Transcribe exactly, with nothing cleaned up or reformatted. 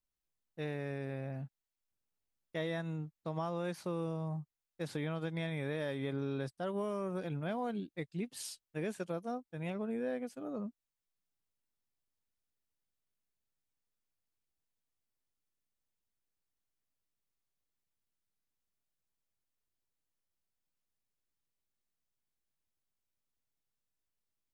eh, que hayan tomado eso, eso yo no tenía ni idea. Y el Star Wars, el nuevo, el Eclipse, ¿de qué se trata? ¿Tenía alguna idea de qué se trata? ¿No?